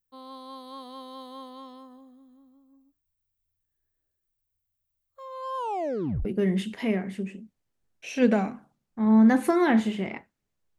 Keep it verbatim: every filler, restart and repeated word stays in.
有一个人是佩尔，是不是？是的。哦，那芬儿是谁呀？